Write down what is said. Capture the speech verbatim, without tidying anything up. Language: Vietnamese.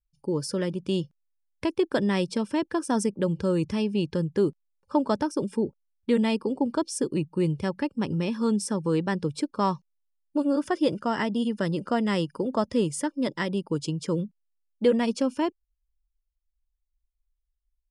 của Solidity. Cách tiếp cận này cho phép các giao dịch đồng thời thay vì tuần tự, không có tác dụng phụ. Điều này cũng cung cấp sự ủy quyền theo cách mạnh mẽ hơn so với ban tổ chức coin. Ngôn ngữ phát hiện coin i đê và những coin này cũng có thể xác nhận i đê của chính chúng. Điều này cho phép